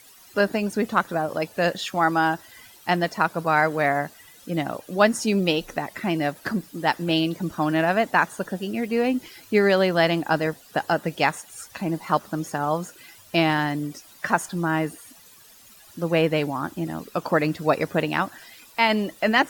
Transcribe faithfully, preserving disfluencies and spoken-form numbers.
the things we've talked about, like the shawarma and the taco bar, where, you know, once you make that kind of com- that main component of it, that's the cooking you're doing. You're really letting other the, uh, the guests kind of help themselves and customize the way they want, you know, according to what you're putting out. And and that's